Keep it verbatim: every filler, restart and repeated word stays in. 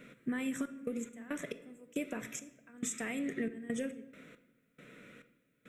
Myron Bolitar est convoqué par Cliff Arnstein, le manager du club.